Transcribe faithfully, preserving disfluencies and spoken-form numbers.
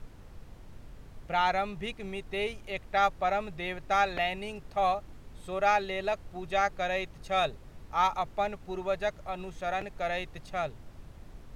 प्रारम्भिक मीतेइ एकटा परम देवता लैनिंग थौ सोरालेलक पूजा करैत छल आ अपन पूर्वजक अनुसरण करैत छल।